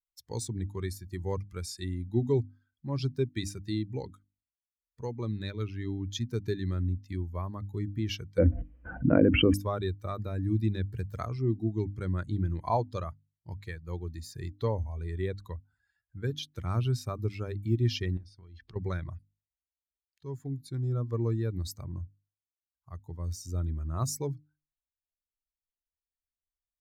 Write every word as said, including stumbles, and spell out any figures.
sposobni koristiti WordPress i Google, možete pisati i blog. Problem ne leži u čitateljima niti u vama koji pišete. Najljepša stvar je ta da ljudi ne pretražuju Google prema imenu autora, ok, dogodi se i to, ali rijetko, već traže sadržaj i rješenje svojih problema. To funkcionira vrlo jednostavno. Ako vas zanima naslov,